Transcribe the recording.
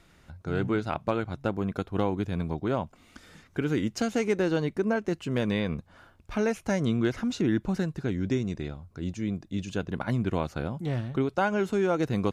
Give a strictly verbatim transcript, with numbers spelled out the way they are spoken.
그러니까 음. 외부에서 압박을 받다 보니까 돌아오게 되는 거고요. 그래서 이 차 세계대전이 끝날 때쯤에는 팔레스타인 인구의 삼십일 퍼센트가 유대인이 돼요. 그러니까 이주인, 이주자들이 많이 들어와서요. 예. 그리고 땅을 소유하게 된 것도